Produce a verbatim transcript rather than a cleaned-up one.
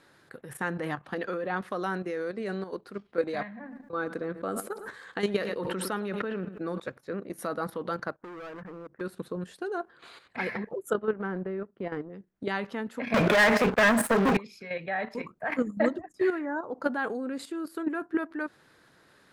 Sen de yap hani öğren falan diye böyle yanına oturup böyle yap vardır en fazla. Hani ya, otursam yaparım ne olacak canım? Sağdan soldan katlayı böyle hani yapıyorsun sonuçta da. Ay ama o sabır bende yok yani. Yerken çok gerçekten sabır işi gerçekten. Hızlı bitiyor ya. O kadar uğraşıyorsun löp löp löp.